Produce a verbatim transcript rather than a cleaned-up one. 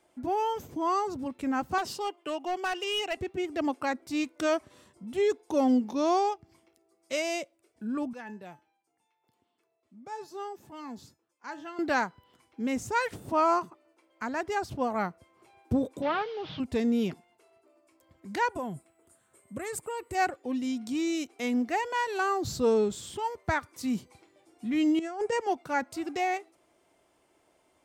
Gabon, France, Burkina Faso, Togo, Mali, République démocratique du Congo et l'Ouganda. Besoin France, agenda, message fort à la diaspora. Pourquoi nous soutenir? Gabon, Brice Clotaire Oligui Nguema lance son parti, l'Union démocratique des